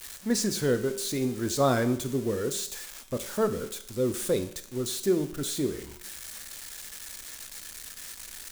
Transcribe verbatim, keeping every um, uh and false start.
Missus Herbert seemed resigned to the worst, but Herbert, though faint, was still pursuing.